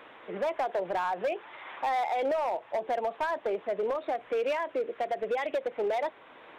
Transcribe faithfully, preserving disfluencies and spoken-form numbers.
δέκατο βράδυ, ενώ ο θερμοστάτης σε δημόσια κτίρια κατά τη διάρκεια της ημέρας